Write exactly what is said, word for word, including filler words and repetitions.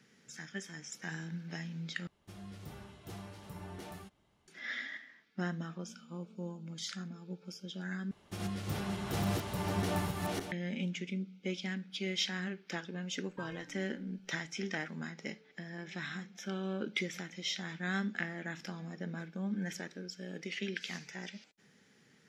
شخص هستم و اینجا و مغازه ها و مجتمع و پاساژارم. اینجوری بگم که شهر تقریبا میشه گفت به حالت تعطیل در اومده و حتی توی سطح شهرم رفت آمد مردم نسبت به روز عادی خیلی کمتره.